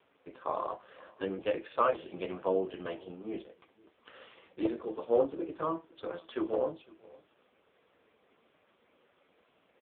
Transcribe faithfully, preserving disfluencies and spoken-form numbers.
guitar and get excited and get involved in making music. These are called the horns of the guitar, so that's two horns.